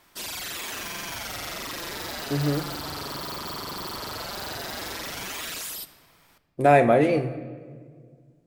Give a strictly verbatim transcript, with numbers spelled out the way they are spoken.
Uhum. Não, imagino.